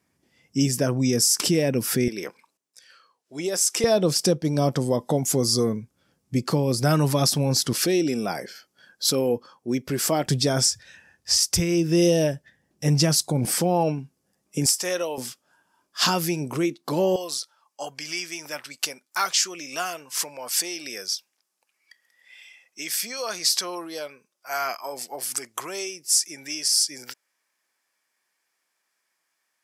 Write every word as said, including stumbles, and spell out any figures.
is that we are scared of failure. We are scared of stepping out of our comfort zone because none of us wants to fail in life. So we prefer to just stay there and just conform instead of having great goals or believing that we can actually learn from our failures. If you are a historian uh, of, of the greats in this, in